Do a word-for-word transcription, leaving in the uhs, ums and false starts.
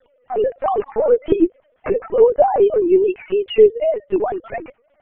and the sound quality and close eye on unique features as to one track